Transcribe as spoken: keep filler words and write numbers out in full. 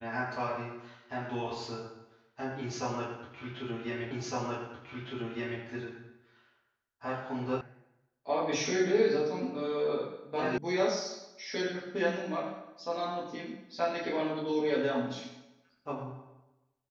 Yani hem tarihi hem doğası hem insanları, kültürü, yemek, insanları, kültürü, yemekleri her konuda Abi şöyle zaten e, yani ben bu yaz şöyle bir planım var. Sana anlatayım. Sen de ki bana bu doğru ya da yanlış. tamam.